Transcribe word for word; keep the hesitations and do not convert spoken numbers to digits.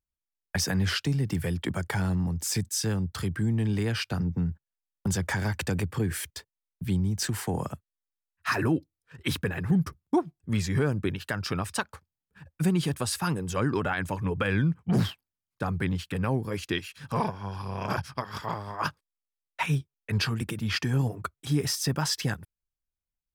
als eine Stille die Welt überkam und Sitze und Tribünen leer standen, unser Charakter geprüft, wie nie zuvor. »Hallo, ich bin ein Hund. Wie Sie hören, bin ich ganz schön auf Zack. Wenn ich etwas fangen soll oder einfach nur bellen, dann bin ich genau richtig. Hey, entschuldige die Störung, hier ist Sebastian.